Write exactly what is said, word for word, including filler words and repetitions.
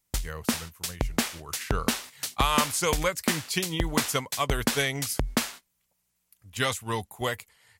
you know, some information for sure. Um, so let's continue with some other things just real quick.